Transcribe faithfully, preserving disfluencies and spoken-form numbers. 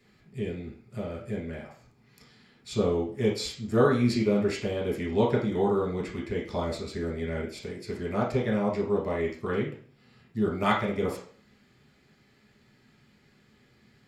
in, uh, in math. So it's very easy to understand if you look at the order in which we take classes here in the United States. If you're not taking algebra by eighth grade, you're not going to get a